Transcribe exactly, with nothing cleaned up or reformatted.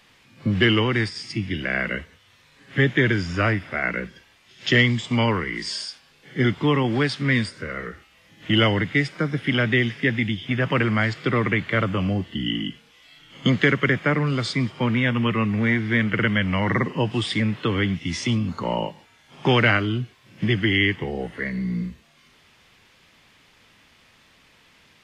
Dolores Ziegler, Peter Seifert, James Morris, el coro Westminster y la Orquesta de Filadelfia dirigida por el maestro Riccardo Muti interpretaron la Sinfonía número nueve en re menor, opus ciento veinticinco, coral de Beethoven.